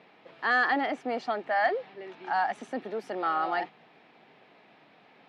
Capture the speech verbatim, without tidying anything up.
أنا اسمي شانتال، أسيستنت برودوسر مع مايك